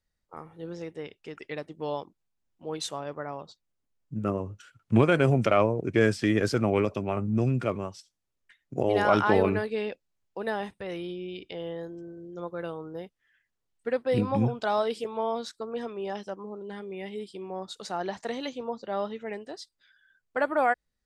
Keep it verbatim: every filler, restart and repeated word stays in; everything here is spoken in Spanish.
Ah, yo pensé que, te- que era tipo muy suave para vos. No. Vos tenés un trago que decís, ese no vuelvo a tomar nunca más. O Mira, hay uno alcohol. que una vez pedí en, no me acuerdo dónde, pero pedimos Ujú. un trago, dijimos con mis amigas, estamos con unas amigas y dijimos, o sea, las tres elegimos tragos diferentes para probar.